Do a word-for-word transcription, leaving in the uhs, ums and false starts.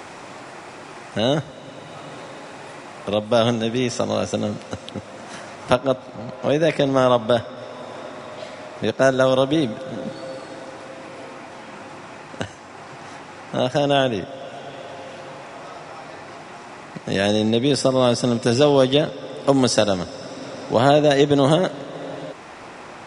ها رباه النبي صلى الله عليه وسلم فقط. وإذا كان ما رباه يقال له ربيب. أخانا علي، يعني النبي صلى الله عليه وسلم تزوج أم سلمة وهذا ابنها